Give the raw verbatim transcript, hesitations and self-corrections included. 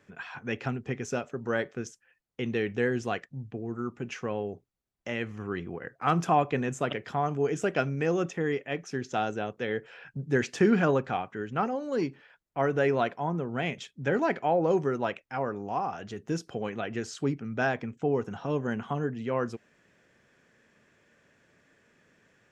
They come to pick us up for breakfast. And dude, there's like border patrol everywhere. I'm talking, it's like a convoy. It's like a military exercise out there. There's two helicopters. Not only are they like on the ranch, they're like all over like our lodge at this point, like just sweeping back and forth and hovering hundreds of yards away.